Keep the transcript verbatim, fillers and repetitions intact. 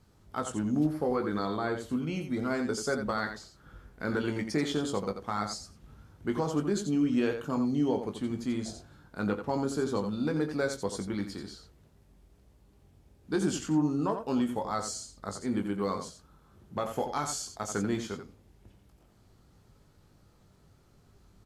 as we move forward in our lives, to leave behind the setbacks and the limitations of the past, because with this new year come new opportunities and the promises of limitless possibilities. This is true not only for us as individuals, but for us as a nation.